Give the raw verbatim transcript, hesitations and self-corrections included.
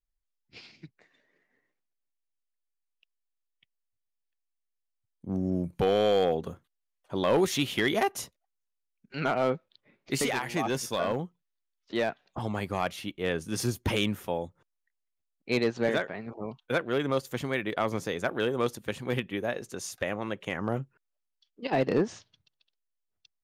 Ooh, bold. Hello? Is she here yet? No. Is she actually this slow? Yeah. Oh my god, she is. This is painful. It is very is that, painful. Is that really the most efficient way to do? I was gonna say, is that really the most efficient way to do that? Is to spam on the camera? Yeah, it is.